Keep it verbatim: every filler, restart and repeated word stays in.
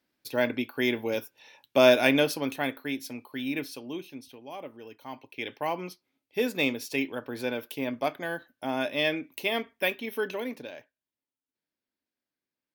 trying to be creative with. But I know someone trying to create some creative solutions to a lot of really complicated problems. His name is State Representative Cam Buckner. Uh, and Cam, thank you for joining today.